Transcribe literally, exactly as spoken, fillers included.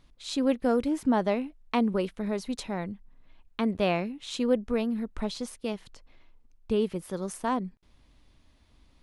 She would go to his mother and wait for his return, and there she would bring her precious gift, David's little son.